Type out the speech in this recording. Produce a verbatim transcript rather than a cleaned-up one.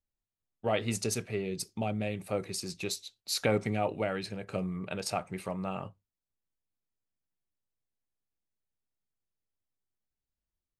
Right, he's disappeared. My main focus is just scoping out where he's going to come and attack me from now.